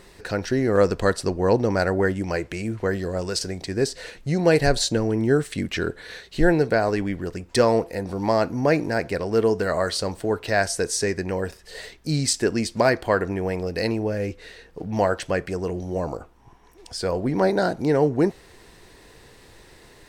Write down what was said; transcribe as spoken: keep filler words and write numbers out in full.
country or other parts of the world, no matter where you might be, where you are listening to this, you might have snow in your future. Here in the valley, we really don't, and Vermont might not get a little. There are some forecasts that say the northeast, at least my part of New England anyway, March might be a little warmer. So we might not, you know, win.